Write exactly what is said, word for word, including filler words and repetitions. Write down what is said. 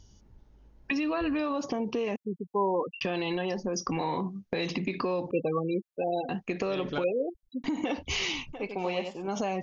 Pues igual veo bastante así tipo shonen, ¿no? Ya sabes, como el típico protagonista que todo Sí, lo claro. puede, que como ya, no sé,